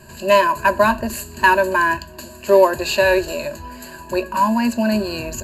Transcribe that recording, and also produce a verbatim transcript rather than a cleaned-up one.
Now, I brought this out of my drawer to show you. We always want to use